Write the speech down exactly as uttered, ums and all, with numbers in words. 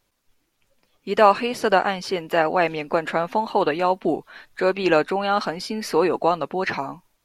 一道黑色的暗线在外面贯穿丰厚的腰部，遮蔽了中央恒星所有光的波长。